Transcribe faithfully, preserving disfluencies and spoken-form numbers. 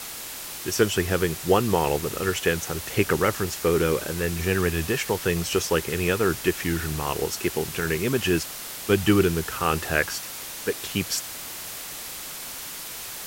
essentially having one model that understands how to take a reference photo and then generate additional things just like any other diffusion model is capable of generating images, but do it in the context that keeps